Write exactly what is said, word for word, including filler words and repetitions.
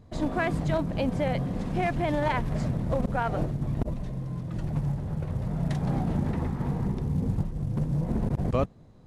From crest jump into hairpin left over gravel. But